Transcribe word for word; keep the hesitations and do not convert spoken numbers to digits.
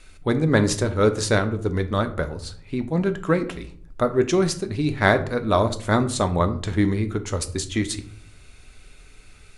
When the minister heard the sound of the midnight bells, he wondered greatly, but rejoiced that he had at last found someone to whom he could trust this duty.